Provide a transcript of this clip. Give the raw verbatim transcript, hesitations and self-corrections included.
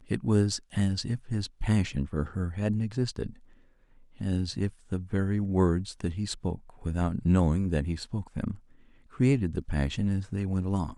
It was as if his passion for her hadn't existed, as if the very words that he spoke, without knowing that he spoke them, created the passion as they went along.